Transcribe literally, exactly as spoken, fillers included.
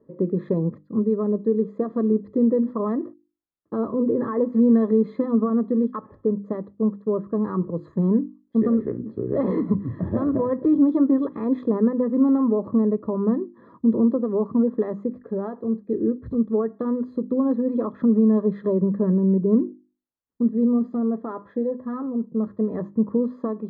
geschenkt. Und ich war natürlich sehr verliebt in den Freund äh, und in alles Wienerische und war natürlich ab dem Zeitpunkt Wolfgang Ambros-Fan. Und dann, schön zu hören. Dann wollte ich mich ein bisschen einschleimen, der ist immer nur am Wochenende kommen und unter der Woche habe ich fleißig gehört und geübt und wollte dann so tun, als würde ich auch schon wienerisch reden können mit ihm. Und wie wir uns dann einmal verabschiedet haben und nach dem ersten Kuss sage ich,